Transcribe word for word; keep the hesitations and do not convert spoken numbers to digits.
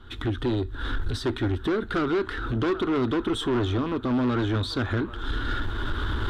difficultés sécuritaires qu'avec d'autres d'autres sous-régions, notamment la région Sahel,